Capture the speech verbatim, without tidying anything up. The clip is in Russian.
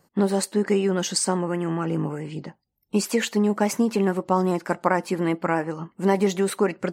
но за стойкой юноша самого неумолимого вида. Из тех, что неукоснительно выполняет корпоративные правила, в надежде ускорить